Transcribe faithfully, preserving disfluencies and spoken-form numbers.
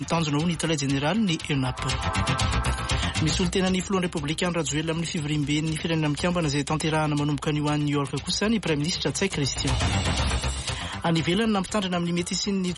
mitanjona ho ny Italia Général ny E N A P. Misy olo tena ny filohan'ny Républicain Rajoelina amin'ny fivirimben'ny firenena mikambana izay tanterahana manomboka ny ho an'ny New York kosa ny Prime Ministre Tsay Christian. Any ivelany nampitandrina amin'ny mety sy ny